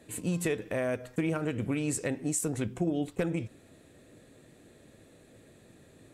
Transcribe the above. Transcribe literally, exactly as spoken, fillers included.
If heated at three hundred degrees and instantly pulled, can be